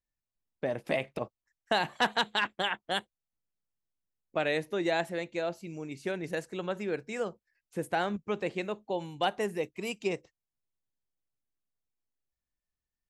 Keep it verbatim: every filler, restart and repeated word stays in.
Perfecto. Para esto ya se habían quedado sin munición y ¿sabes qué es lo más divertido? Se estaban protegiendo con bates de cricket.